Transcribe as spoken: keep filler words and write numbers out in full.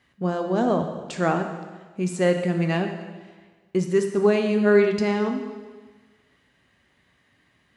"Well, well, Trot," he said, coming up, "is this the way you hurry to town?"